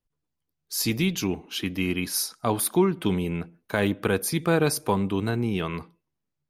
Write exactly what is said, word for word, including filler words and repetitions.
Sidiĝu, ŝi diris, aŭskultu min, kaj precipe respondu nenion.